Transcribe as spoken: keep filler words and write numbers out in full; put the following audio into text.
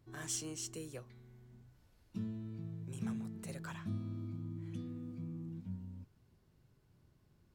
安心していいよ。見守ってるから。